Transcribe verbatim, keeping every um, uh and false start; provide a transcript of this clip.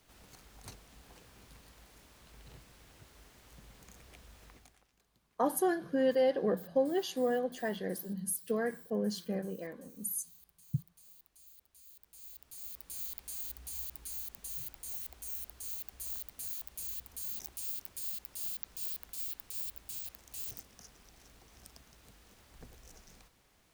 Also included were Polish royal treasures and historic Polish family heirlooms.